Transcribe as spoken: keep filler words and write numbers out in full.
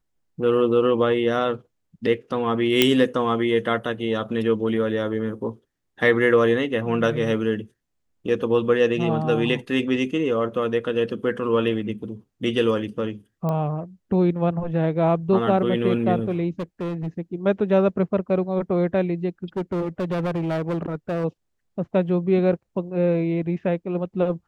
जरूर जरूर भाई यार। देखता हूँ अभी यही लेता हूँ अभी, ये टाटा की आपने जो बोली वाली अभी मेरे को, हाइब्रिड वाली नहीं क्या, होंडा के हम्म, हाइब्रिड। ये तो बहुत बढ़िया दिख रही, मतलब हाँ इलेक्ट्रिक भी दिख रही है, और तो और देखा जाए तो पेट्रोल वाली भी दिख रही, डीजल वाली सॉरी। हाँ, टू इन वन हो जाएगा। आप दो हाँ ना, कार टू में इन से एक वन भी कार हो। तो ले ही सकते हैं। जैसे कि मैं तो ज़्यादा प्रेफर करूंगा कि टोयोटा लीजिए, क्योंकि टोयोटा ज़्यादा रिलायबल रहता है। उस, उसका जो भी अगर पंग- ये रिसाइकल मतलब